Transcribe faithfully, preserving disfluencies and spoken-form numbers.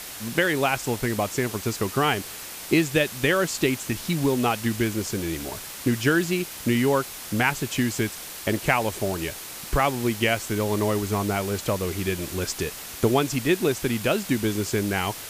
very last little thing about San Francisco crime is that there are states that he will not do business in anymore. New Jersey, New York, Massachusetts, and California. Probably guessed that Illinois was on that list, although he didn't list it. The ones he did list that he does do business in now